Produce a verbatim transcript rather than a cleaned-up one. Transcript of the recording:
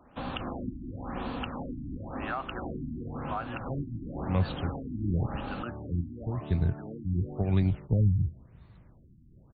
Must have taken it before falling from.